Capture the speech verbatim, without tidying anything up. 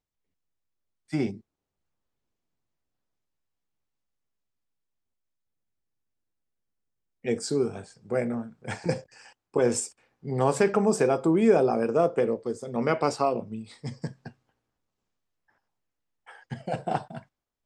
Sí, exudas. Bueno, pues no sé cómo será tu vida, la verdad, pero pues no me ha pasado a mí.